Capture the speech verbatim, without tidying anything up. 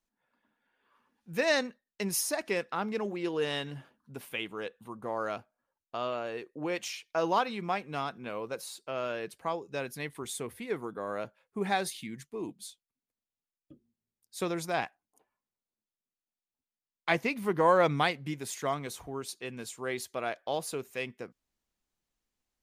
Then in second, I'm going to wheel in the favorite Vergara, uh, which a lot of you might not know. That's uh, it's probably that it's named for Sofia Vergara, who has huge boobs. So there's that. I think Vergara might be the strongest horse in this race, but I also think that